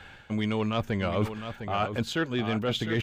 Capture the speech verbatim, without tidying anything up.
and we know nothing of, we know nothing uh, of. and certainly the uh, investigation